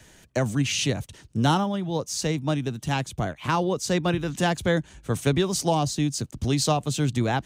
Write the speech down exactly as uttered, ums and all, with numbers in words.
every shift. Not only will it save money to the taxpayer, how will it save money to the taxpayer? For frivolous lawsuits, if the police officers do